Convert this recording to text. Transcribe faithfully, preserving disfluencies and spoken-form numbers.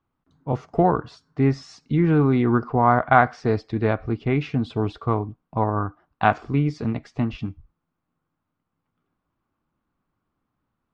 Of course, these usually require access to the application source code, or at least an extension.